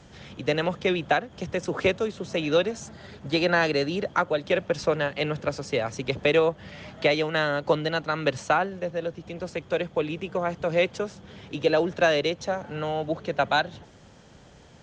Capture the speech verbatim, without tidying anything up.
Y tenemos que evitar que este sujeto y sus seguidores lleguen a agredir a cualquier persona en nuestra sociedad. Así que espero que haya una condena transversal desde los distintos sectores políticos a estos hechos y que la ultraderecha no busque tapar